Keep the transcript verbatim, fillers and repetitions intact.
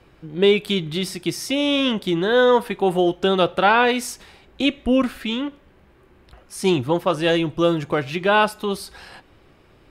meio que disse que sim, que não, ficou voltando atrás. E por fim, sim, vamos fazer aí um plano de corte de gastos.